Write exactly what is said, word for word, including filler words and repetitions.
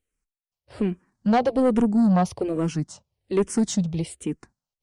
Хм, надо было другую маску наложить. Лицо чуть блестит.